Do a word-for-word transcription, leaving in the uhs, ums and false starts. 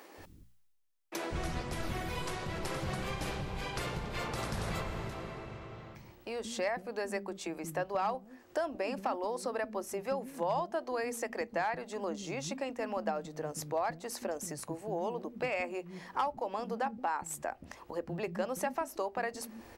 E o chefe do Executivo Estadual também falou sobre a possível volta do ex-secretário de Logística Intermodal de Transportes, Francisco Vuolo, do P R, ao comando da pasta. O republicano se afastou para disputar.